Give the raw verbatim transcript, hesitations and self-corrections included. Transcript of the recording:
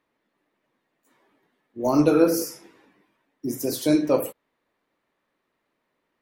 Wanderers is the strength of